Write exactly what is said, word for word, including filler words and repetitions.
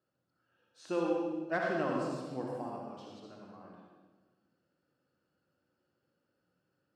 So, actually no, this is more fun questions, so never mind.